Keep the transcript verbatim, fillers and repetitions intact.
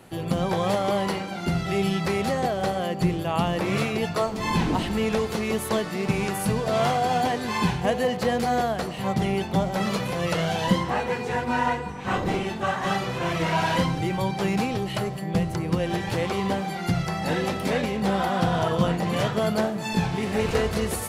الموانئ للبلاد العريقة أحمل في صدري سؤال، هذا الجمال حقيقة أم خيال؟ هذا الجمال حقيقة أم خيال؟ لموطن الحكمة والكلمة، الكلمة والنغمة لهجة